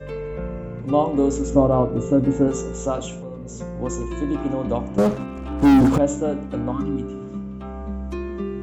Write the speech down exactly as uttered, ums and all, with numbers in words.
Among those who sought out the services of such firms was a Filipino doctor who requested anonymity.